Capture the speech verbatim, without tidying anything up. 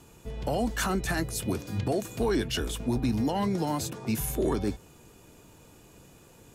All contacts with both Voyagers will be long lost before they